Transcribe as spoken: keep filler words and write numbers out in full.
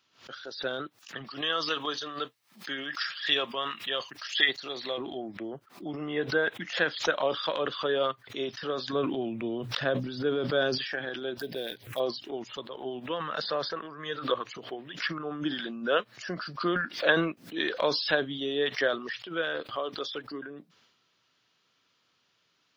Əsasən, Güney Azərbaycanda böyük xiyaban yaxud küçə etirazları oldu. Urmiyədə üç həftə arxa-arxaya etirazlar oldu. Təbrizdə və bəzi şəhərlərdə də az olsa da oldu, amma əsasən Urmiyədə daha çox oldu iki min on bir ilində. Çünki göl ən az səviyyəyə gəlmişdi və hardasa gölün